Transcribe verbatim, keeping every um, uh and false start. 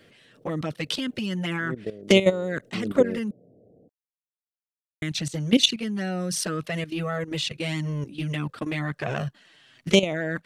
Warren Buffett can't be in there. They're headquartered in branches in Michigan, though. So if any of you are in Michigan, you know Comerica there.